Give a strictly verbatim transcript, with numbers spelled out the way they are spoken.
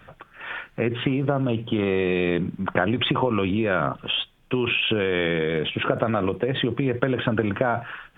Έτσι είδαμε και καλή ψυχολογία στους, ε, στους καταναλωτές, οι οποίοι επέλεξαν τελικά